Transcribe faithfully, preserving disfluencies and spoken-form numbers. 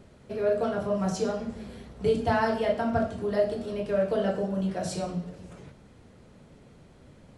Tiene que ver con la formación de esta área tan particular que tiene que ver con la comunicación.